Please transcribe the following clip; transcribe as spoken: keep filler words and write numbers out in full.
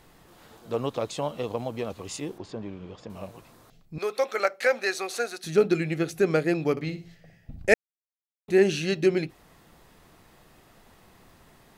Donc notre action est vraiment bien appréciée au sein de l'université Marien-Ngouabi. Notons que la crème des anciens étudiants de l'université Marien-Ngouabi est le vingt et un juillet deux mille quinze.